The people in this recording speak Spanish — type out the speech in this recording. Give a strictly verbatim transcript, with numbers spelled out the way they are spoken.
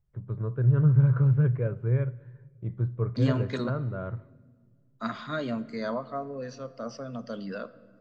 que pues no tenían otra cosa que hacer y pues porque Y era el aunque, la- estándar. ajá, y aunque ha bajado esa tasa de natalidad,